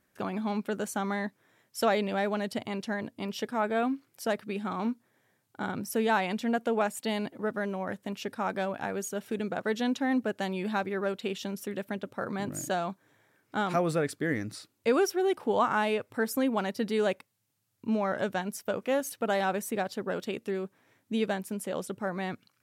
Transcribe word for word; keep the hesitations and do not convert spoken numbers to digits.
going home for the summer. So I knew I wanted to intern in Chicago so I could be home. Um, so yeah, I interned at the Westin River North in Chicago. I was a food and beverage intern, but then you have your rotations through different departments. Right. So um, how was that experience? It was really cool. I personally wanted to do like more events focused, but I obviously got to rotate through the events and sales department.